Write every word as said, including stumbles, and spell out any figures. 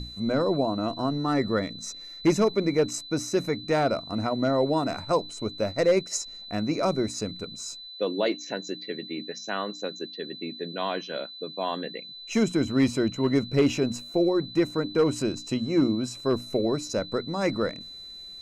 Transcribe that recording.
marijuana on migraines. He's hoping to get specific data on how marijuana helps with the headaches and the other symptoms. The light sensitivity, the sound sensitivity, the nausea, the vomiting. Schuster's research will give patients four different doses to use for four separate migraines.